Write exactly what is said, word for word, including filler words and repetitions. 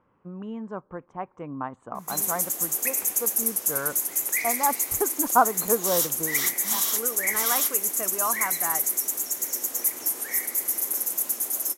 means of protecting myself. I'm trying to predict the future, and that's just not a good way to be. Absolutely, and I like what you said. We all have that